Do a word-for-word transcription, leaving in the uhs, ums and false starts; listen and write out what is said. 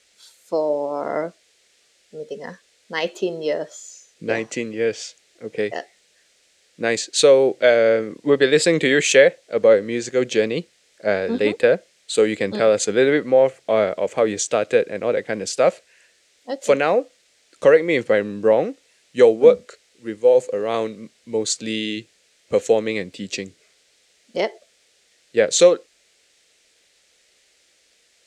for, let me think, uh, nineteen years. nineteen yeah. years. Okay. Yeah. Nice. So um, we'll be listening to you share about your musical journey uh, mm-hmm. later. So you can tell mm. us a little bit more uh, of how you started and all that kind of stuff. Okay. For now, correct me if I'm wrong, your work mm. revolves around mostly performing and teaching. Yep. Yeah. So